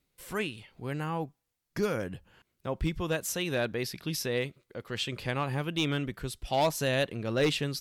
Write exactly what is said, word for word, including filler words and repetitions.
free. We're now good. Now, people that say that basically say a Christian cannot have a demon because Paul said in Galatians